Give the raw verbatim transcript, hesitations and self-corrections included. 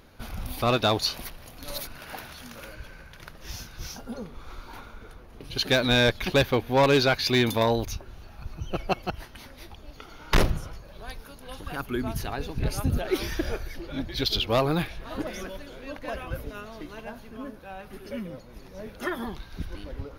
Start a doubt. Just getting a clip of what is actually involved. I blew my ties up yesterday. Just as well, innit?